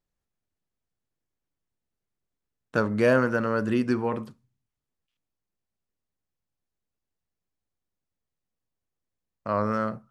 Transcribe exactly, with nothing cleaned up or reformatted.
طب جامد، انا مدريدي برضه. انا